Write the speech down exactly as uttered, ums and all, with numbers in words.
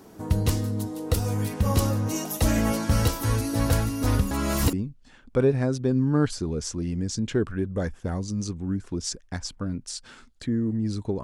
But it has been mercilessly misinterpreted by thousands of ruthless aspirants to musical